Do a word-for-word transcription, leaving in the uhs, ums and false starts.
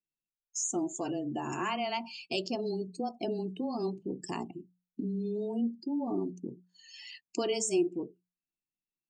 São fora da área, né, é que é muito é muito amplo, cara, muito amplo. Por exemplo